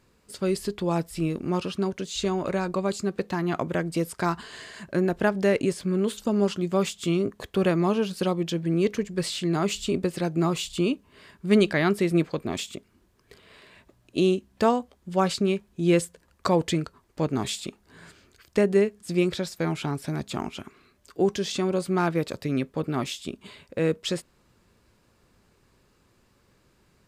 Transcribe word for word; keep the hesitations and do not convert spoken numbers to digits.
swojej sytuacji, możesz nauczyć się reagować na pytania o brak dziecka. Naprawdę jest mnóstwo możliwości, które możesz zrobić, żeby nie czuć bezsilności i bezradności wynikającej z niepłodności. I to właśnie jest coaching płodności. Wtedy zwiększasz swoją szansę na ciążę. Uczysz się rozmawiać o tej niepłodności. Przez